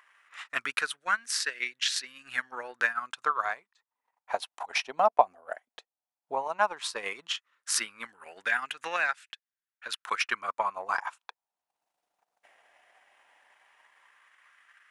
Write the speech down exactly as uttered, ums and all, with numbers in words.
And because one sage, seeing him roll down to the right, has pushed him up on the right, while another sage, seeing him roll down to the left, has pushed him up on the left.